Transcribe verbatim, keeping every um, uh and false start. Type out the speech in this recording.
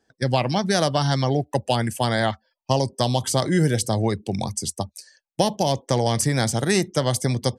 ja varmaan vielä vähemmän lukkopainifaneja haluttaa maksaa yhdestä huippumatsista. Vapaaottelua on sinänsä riittävästi, mutta